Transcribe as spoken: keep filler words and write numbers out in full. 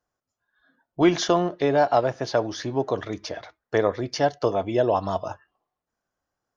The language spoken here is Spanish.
Wilson era a veces abusivo con Richard, pero Richard todavía lo amaba.